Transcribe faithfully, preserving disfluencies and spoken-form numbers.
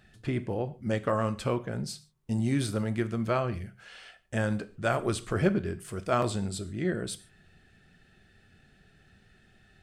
people make our own tokens and use them and give them value. And that was prohibited for thousands of years.